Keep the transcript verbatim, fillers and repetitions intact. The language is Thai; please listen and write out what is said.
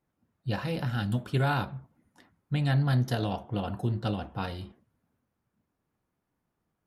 อย่าให้อาหารนกพิราบ ไม่งั้นมันจะหลอกหลอนคุณตลอดไป